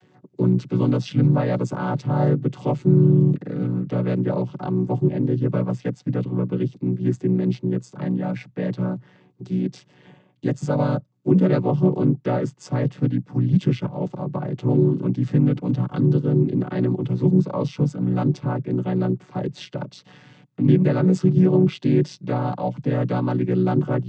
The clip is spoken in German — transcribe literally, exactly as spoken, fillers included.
Und besonders schlimm war ja das Ahrtal betroffen. Äh, da werden wir auch am Wochenende hier bei Was Jetzt wieder darüber berichten, wie es den Menschen jetzt ein Jahr später geht. Jetzt ist aber unter der Woche und da ist Zeit für die politische Aufarbeitung. Und die findet unter anderem in einem Untersuchungsausschuss im Landtag in Rheinland-Pfalz statt. Neben der Landesregierung steht da auch der damalige Landrat